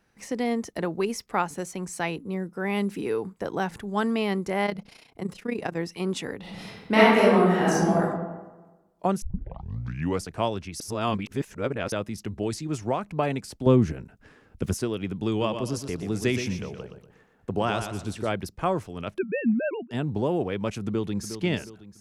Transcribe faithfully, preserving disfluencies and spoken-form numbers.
accident at a waste processing site near Grandview that left one man dead and three others injured. Matt Gillum has more. On U S Ecology, southeast of Boise was rocked by an explosion. The facility that blew up was a stabilization building. The blast was described as powerful enough to bend metal and blow away much of the building's skin.